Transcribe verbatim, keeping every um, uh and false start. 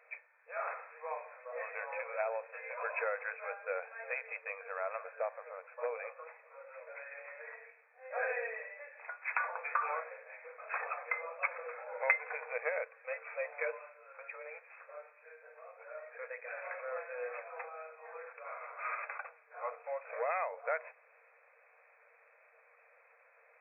These are two Allison superchargers with uh, safety things around them to stop them from exploding. Oh, this is the head. Make, make good for tuning. So they can control the output. Wow, that's